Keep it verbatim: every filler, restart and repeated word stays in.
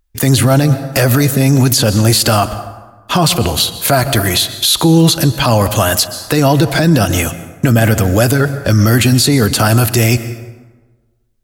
things running, everything would suddenly stop. Hospitals, factories, schools, and power plants, they all depend on you, no matter the weather, emergency, or time of day.